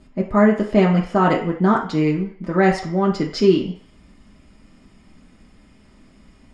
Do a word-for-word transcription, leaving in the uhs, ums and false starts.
A part of the family thought it would not do, the rest wanted tea.